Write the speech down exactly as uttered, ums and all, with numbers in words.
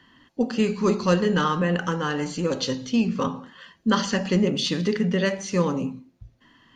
U kieku jkolli nagħmel analiżi oġġettiva naħseb li nimxi f'dik id-direzzjoni.